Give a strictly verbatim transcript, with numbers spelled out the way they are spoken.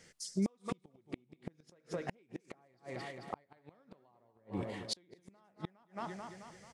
most people would be, because it's like, it's like, hey, this guy is, I, I learned a lot already. So it's not, you're not, you're not, you're not, you're not